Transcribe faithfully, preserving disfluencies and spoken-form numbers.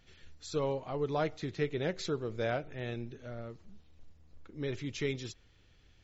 So I would like to take an excerpt of that and uh, made a few changes.